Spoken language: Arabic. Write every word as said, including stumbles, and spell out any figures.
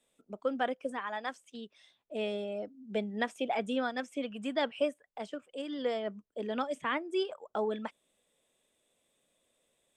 باكون باركّز على نَفْسي آآ بين نَفْسي القديمة ونَفْسي الجديدة، بحيث أشوف إيه ال اللي ناقص عندي أو المح